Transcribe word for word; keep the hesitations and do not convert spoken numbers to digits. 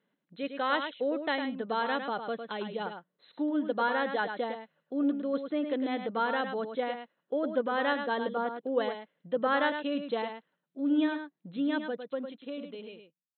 जे काश ओह् टाइम दबारा बापस आई जा, स्कूल दबारा जाचै, उन दोस्तें कन्नै दबारा बौह्चै, ओह् दबारा गल्ल बात होऐ, दबारा खेढचै, उ'iयां जि'यां बचपन च खेढदे हे।